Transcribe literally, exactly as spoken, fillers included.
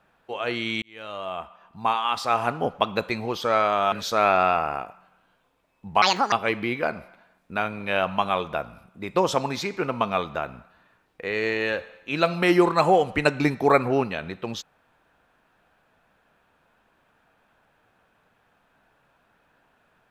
O ay, ah, maaasahan mo pagdating ho sa sa bayan ho mga kaibigan ng ah, Mangaldan. Dito sa munisipyo ng Mangaldan, eh, ilang mayor na ho ang pinaglingkuran ho niya nitong